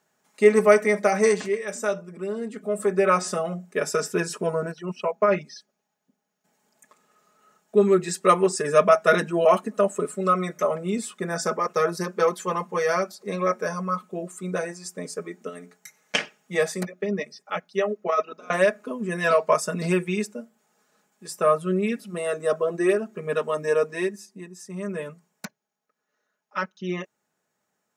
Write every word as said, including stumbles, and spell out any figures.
que ele vai tentar reger essa grande confederação, que é essas treze colônias de um só país. Como eu disse para vocês, a Batalha de Yorktown foi fundamental nisso, que nessa batalha os rebeldes foram apoiados e a Inglaterra marcou o fim da resistência britânica e essa independência. Aqui é um quadro da época, o general passando em revista, Estados Unidos, bem ali a bandeira, a primeira bandeira deles, e eles se rendendo. Aqui